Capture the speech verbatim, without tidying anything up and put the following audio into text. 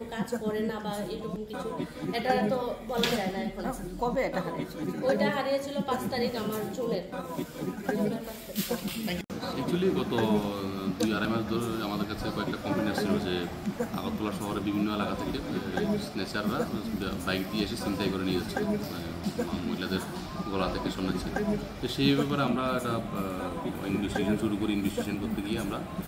কাজ করে না বা এরকম কিছু, এটা তো বলা যায় না এখন। কবে এটা হারিয়েছিল? ওইটা হারিয়েছিল পাঁচ তারিখ আমার চুলের। অ্যাকচুয়ালি গত দুই আড়াই মাস ধরে আমাদের কাছে কয়েকটা কমপ্লেন এসেছিল যে আগরতলা শহরের বিভিন্ন এলাকা থেকে স্নেচাররা বাইক দিয়ে এসে ছিনতাই করে নিয়ে যাচ্ছে, মহিলাদের গলা থেকে শোনাচ্ছে। তো সেই ব্যাপারে আমরা একটা ইনভেস্টিগেশন শুরু করি। ইনভেস্টিগেশন করতে গিয়ে আমরা